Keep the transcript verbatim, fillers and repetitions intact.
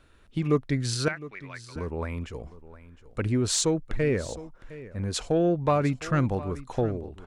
He looked exactly like a little angel, but he was so pale, and his whole body trembled with cold.